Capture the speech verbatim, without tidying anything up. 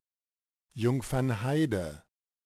Jungfernheide